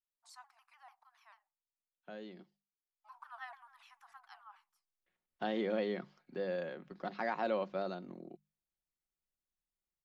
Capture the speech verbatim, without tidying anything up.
شكل كده هيكون حلو. ايوه ممكن اغير لون الحيطة فجأة لوحدي. ايوه ايوه، ده بتكون حاجة حلوة فعلا و...